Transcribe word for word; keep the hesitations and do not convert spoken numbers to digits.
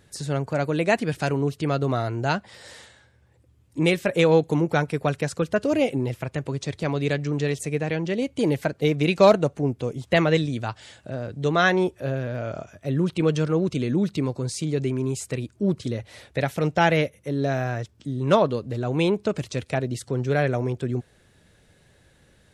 Sono ancora collegati per fare un'ultima domanda. Nel fr- e o comunque anche qualche ascoltatore, nel frattempo che cerchiamo di raggiungere il segretario Angeletti. Nel fr- e vi ricordo appunto il tema dell'I V A. Eh, domani eh, è l'ultimo giorno utile, l'ultimo Consiglio dei Ministri utile per affrontare il, il nodo dell'aumento, per cercare di scongiurare l'aumento di un